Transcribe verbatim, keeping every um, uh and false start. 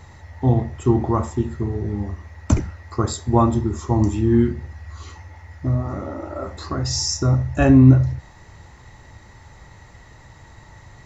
orthographical. Press one to do front view. Uh, press uh, N